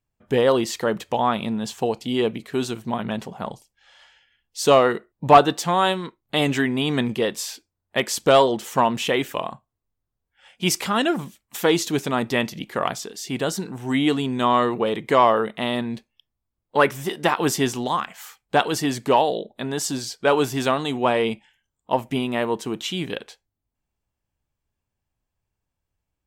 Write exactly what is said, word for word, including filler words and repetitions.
barely scraped by in this fourth year because of my mental health. So by the time Andrew Neiman gets expelled from Schaefer, he's kind of faced with an identity crisis. He doesn't really know where to go, and like th- that was his life. That was his goal, and this is that was his only way of being able to achieve it.